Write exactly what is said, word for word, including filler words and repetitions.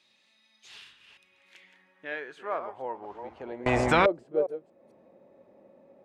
Yeah, it's rather horrible to be killing these dogs, but